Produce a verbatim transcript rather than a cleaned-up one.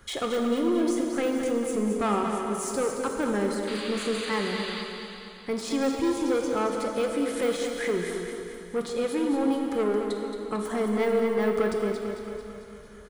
of a numerous acquaintance in Bath was still uppermost with Missus Allen, and she repeated it after every fresh proof, which every morning brought of her knowing nobody.